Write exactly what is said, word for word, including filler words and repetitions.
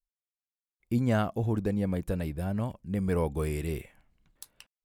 inya ũhũrithanie maita na ithano nĩ mĩrongo ĩrĩ.